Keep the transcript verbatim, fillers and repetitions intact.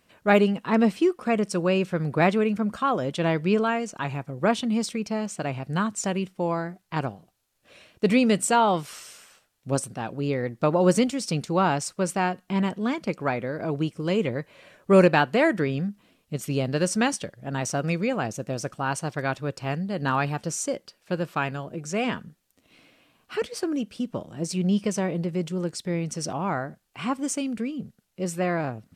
writing, I'm a few credits away from graduating from college, and I realize I have a Russian history test that I have not studied for at all. The dream itself wasn't that weird, but what was interesting to us was that an Atlantic writer a week later wrote about their dream. It's the end of the semester, and I suddenly realized that there's a class I forgot to attend, and now I have to sit for the final exam. How do so many people, as unique as our individual experiences are, have the same dream? Is there a